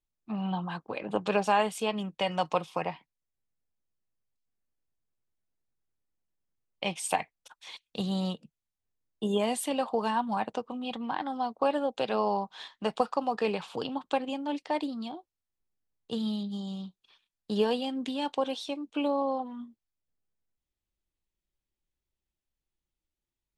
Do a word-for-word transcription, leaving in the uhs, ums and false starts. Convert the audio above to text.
No me acuerdo, pero, o sea, decía Nintendo por fuera. Exacto. Y y ese lo jugábamos harto con mi hermano, me acuerdo, pero después como que le fuimos perdiendo el cariño, y y hoy en día, por ejemplo